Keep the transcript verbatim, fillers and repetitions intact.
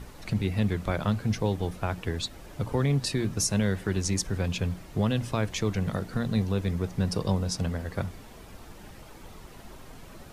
can be hindered by uncontrollable factors. According to the Center for Disease Prevention, one in five children are currently living with mental illness in America.